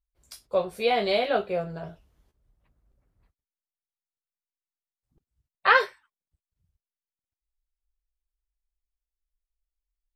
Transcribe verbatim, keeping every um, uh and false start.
¿Confía en él o qué onda? ¡Ah!